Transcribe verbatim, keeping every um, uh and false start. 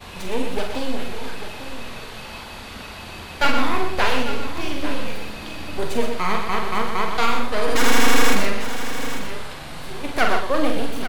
وہ یقین تمام ٹائم مجھے کام پر توقع نہیں تھی.